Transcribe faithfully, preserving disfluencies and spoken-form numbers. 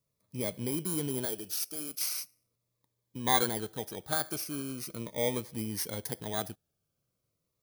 yeah, maybe in the United States, modern agricultural practices and all of these uh, technological